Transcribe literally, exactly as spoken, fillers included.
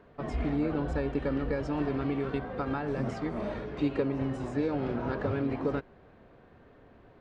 particulier, donc ça a été comme l'occasion de m'améliorer pas mal là-dessus. Puis comme il me disait, on a quand même des cours